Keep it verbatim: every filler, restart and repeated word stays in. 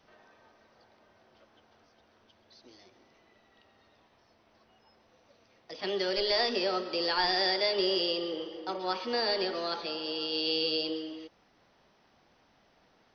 بسم الله. الحمد لله رب العالمين الرحمن الرحيم